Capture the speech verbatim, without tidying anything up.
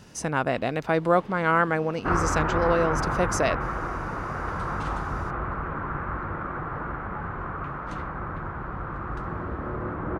of it. And if I broke my arm, I wouldn't use essential oils to fix it.